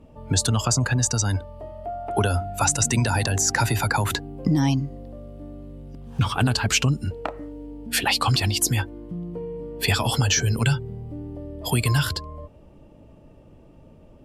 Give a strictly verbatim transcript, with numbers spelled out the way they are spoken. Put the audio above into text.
Müsste noch was im Kanister sein. Oder was das Ding da halt als Kaffee verkauft. Nein. Noch anderthalb Stunden. Vielleicht kommt ja nichts mehr. Wäre auch mal schön, oder? Ruhige Nacht.